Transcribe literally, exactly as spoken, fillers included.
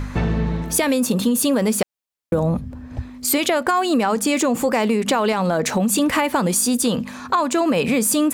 下面请听新闻的详细内容。随着高疫苗接种覆盖率照亮了重新开放的西境，澳洲每日新